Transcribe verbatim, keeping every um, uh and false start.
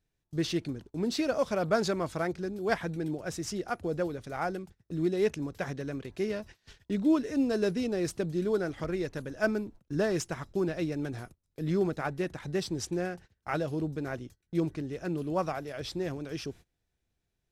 باش يكمل. ومن شيرة أخرى بنجامين فرانكلين واحد من مؤسسي أقوى دولة في العالم الولايات المتحدة الأمريكية يقول إن الذين يستبدلون الحرية بالأمن لا يستحقون أيا منها. اليوم تعديت أحد عشر سنة على هروب بن علي، يمكن لأنه الوضع اللي عشناه ونعيشه